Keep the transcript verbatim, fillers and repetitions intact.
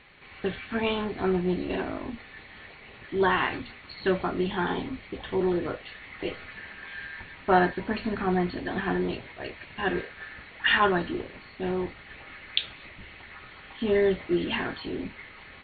the frames on the video lagged so far behind, it totally looked fake. But the person commented on how to make, like, how to, how do I do this? So here's the how-to.